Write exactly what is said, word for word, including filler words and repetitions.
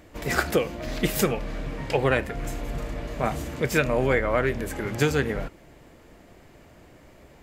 っていうことをいつも怒られてます。まあうちらの覚えが悪いんですけど、徐々には